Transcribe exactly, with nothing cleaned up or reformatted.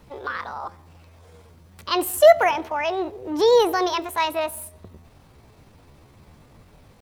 model. And super important, geez, let me emphasize this,